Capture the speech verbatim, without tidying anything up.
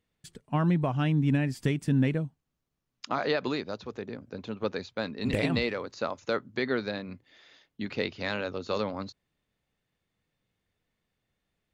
army behind the United States in NATO? Uh, yeah, I believe that's what they do in terms of what they spend in, in NATO itself. They're bigger than U K, Canada, those other ones.